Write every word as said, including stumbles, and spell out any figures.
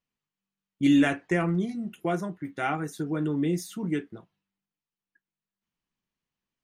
Il la termine trois ans plus tard et se voit nommé sous-lieutenant.